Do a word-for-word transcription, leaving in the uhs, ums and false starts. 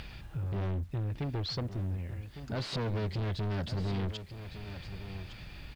Um, and I think there's something there. That's so good connecting that to the beginning.